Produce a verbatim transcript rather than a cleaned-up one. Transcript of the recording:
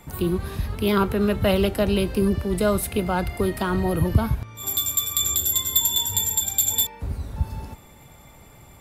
हूँ। तो यहाँ पे मैं पहले कर लेती हूँ पूजा, उसके बाद कोई काम और होगा।